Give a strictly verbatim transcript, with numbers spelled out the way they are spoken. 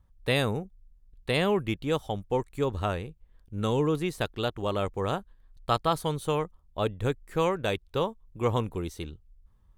তেওঁ তেওঁৰ দ্বিতীয় সম্পৰ্কীয় ভাই নওৰোজী চাকলাটৱালাৰ পৰা টাটা চন্সৰ অধ্যক্ষৰ দায়িত্ব গ্ৰহণ কৰিছিল।